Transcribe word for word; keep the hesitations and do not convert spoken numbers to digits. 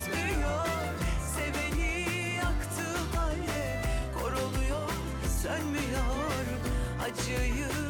Seveni yaktı hale, kor oluyor, sönmüyor acıyı.